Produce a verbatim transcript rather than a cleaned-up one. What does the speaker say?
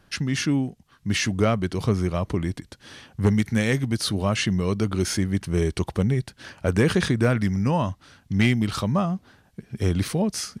יש מישהו משוגע בתוך הזירה הפוליטית, ומתנהג בצורה שהיא מאוד אגרסיבית ותוקפנית, הדרך היחידה למנוע ממלחמה לפרוץ